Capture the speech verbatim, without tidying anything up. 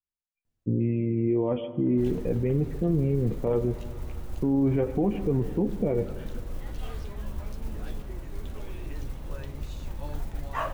E eu acho que é bem nesse caminho, sabe? Tu já foste pelo sul, cara?